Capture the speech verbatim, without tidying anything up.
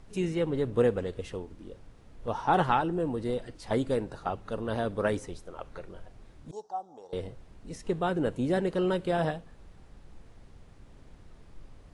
चीज़ ये मुझे बुरे भले का शऊर दिया। तो हर हाल में मुझे अच्छाई का इंतखाब करना है, बुराई से इज्तनाब करना है, ये काम मेरे हैं। इसके बाद नतीजा निकलना क्या है,